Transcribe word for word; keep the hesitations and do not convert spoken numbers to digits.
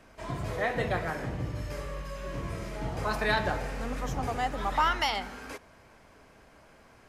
έντεκα κάνε. Πας τριάντα. Να μην χάσουμε το μέτρημα. Πάμε!